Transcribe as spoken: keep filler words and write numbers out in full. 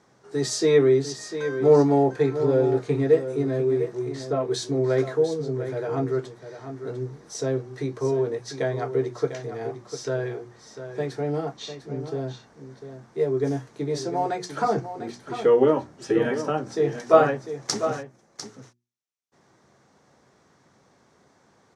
this series, this series more and more people more are more looking at it. You know, we, we start with small acorns, and we've had a hundred, and so people, and it's going up really quickly now. So, thanks very much. And uh, yeah, we're going to give you some more next time. We sure will. See you next time. See you. Bye. Bye.